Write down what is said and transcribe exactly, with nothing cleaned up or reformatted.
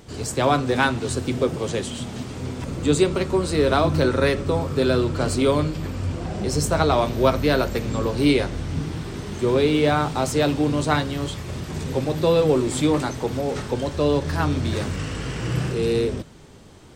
esté abanderando este tipo de procesos. Yo siempre he considerado que el reto de la educación es estar a la vanguardia de la tecnología. Yo veía hace algunos años cómo todo evoluciona, cómo, cómo todo cambia. Eh,